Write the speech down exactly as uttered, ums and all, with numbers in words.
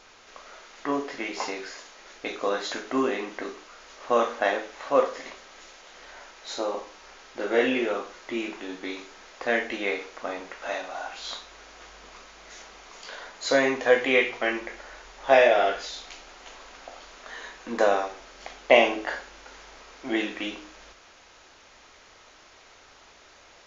two hundred thirty-six equals to two into four thousand five hundred forty-three. So the value of T will be thirty-eight point five hours. So in thirty-eight point five hours the tank will be